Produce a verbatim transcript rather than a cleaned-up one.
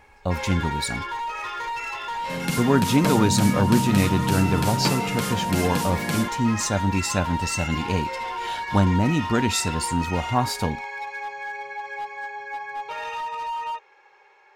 of Jingoism. The word Jingoism originated during the Russo-Turkish War of eighteen seventy-seven to seventy-eight, when many British citizens were hostile